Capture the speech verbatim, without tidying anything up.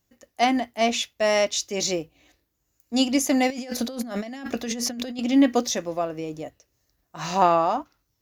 N Š P čtyři. Nikdy jsem nevěděl, co to znamená, protože jsem to nikdy nepotřeboval vědět. Aha,